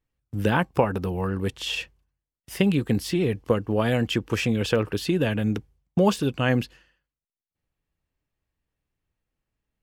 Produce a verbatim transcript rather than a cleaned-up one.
that part of the world, which I think you can see it, but why aren't you pushing yourself to see that? And the, most of the times,